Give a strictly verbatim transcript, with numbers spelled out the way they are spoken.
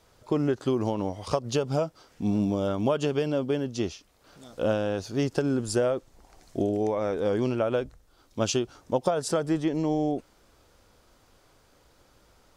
كل تلول هون وخط جبهه مواجهه بين بين الجيش. آه في تل البزاق وعيون العلق ماشي. موقعها الاستراتيجي انه